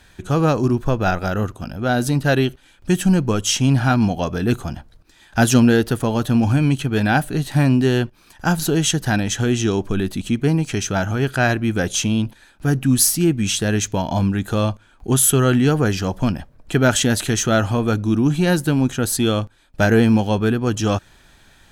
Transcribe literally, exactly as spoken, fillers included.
آمریکا و اروپا برقرار کنه و از این طریق بتونه با چین هم مقابله کنه. از جمله اتفاقات مهمی که به نفع هند، افزایش تنش‌های ژئوپلیتیکی بین کشورهای غربی و چین و دوستی بیشترش با آمریکا، استرالیا و ژاپن که بخشی از کشورها و گروهی از دموکراسی‌ها برای مقابله با جا